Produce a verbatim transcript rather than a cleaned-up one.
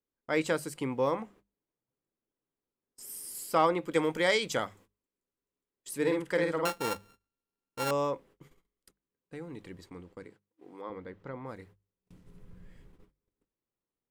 Aici să schimbăm. Sau ne putem opri aici. Și să vedem care e treaba acolo. Uh, dar unde trebuie să mă duc oare? Mamă, dar e prea mare.